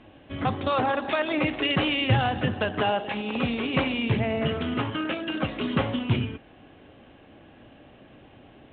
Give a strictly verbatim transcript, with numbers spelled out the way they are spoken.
अब तो हर पल ही तेरी याद सताती है।